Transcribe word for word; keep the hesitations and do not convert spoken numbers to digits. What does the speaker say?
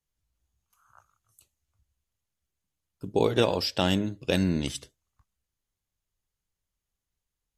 Gebäude aus Stein brennen nicht.